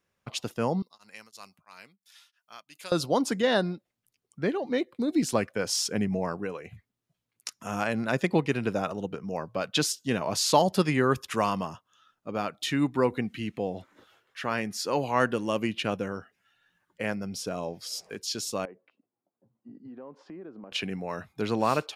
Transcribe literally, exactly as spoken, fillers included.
watch the film on Amazon Prime uh, because once again, they don't make movies like this anymore, really. Uh, and I think we'll get into that a little bit more, but just, you know, a salt of the earth drama about two broken people trying so hard to love each other and themselves. It's just like, you don't see it as much anymore. There's a lot of